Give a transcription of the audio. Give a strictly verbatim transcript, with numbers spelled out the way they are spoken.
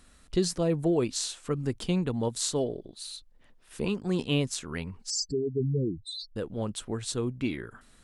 'Tis thy voice from the kingdom of souls, faintly answering still the notes that once were so dear.